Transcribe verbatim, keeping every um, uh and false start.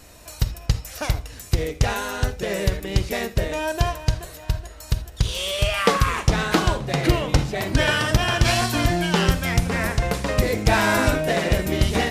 Que cante mi gente. Na, na, yeah. Que cante mi gente. Na, na, na, na, na, na. Que cante mi gente.